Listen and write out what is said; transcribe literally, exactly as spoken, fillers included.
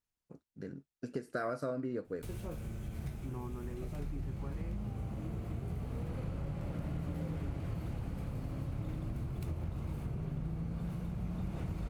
Del, el que está basado en videojuegos. No, no le he visto, si se puede.